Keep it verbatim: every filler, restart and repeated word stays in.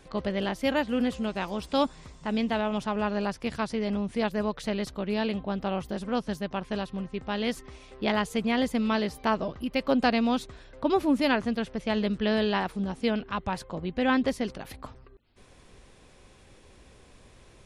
COPE de las Sierras, lunes uno de agosto. También te vamos a hablar de las quejas y denuncias de Vox El Escorial en cuanto a los desbroces de parcelas municipales y a las señales en mal estado. Y te contaremos cómo funciona el Centro Especial de Empleo de la Fundación APASCOVI. Pero antes, el tráfico.